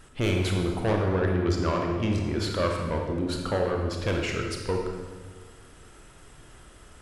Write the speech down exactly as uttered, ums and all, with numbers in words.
Haynes, from the corner where he was nodding easily, a scarf about the loose collar of his tennis shirt, spoke.